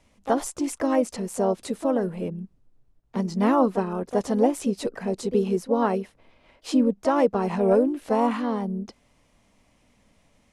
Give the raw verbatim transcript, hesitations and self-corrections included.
thus disguised herself to follow him, and now vowed that unless he took her to be his wife, she would die by her own fair hand.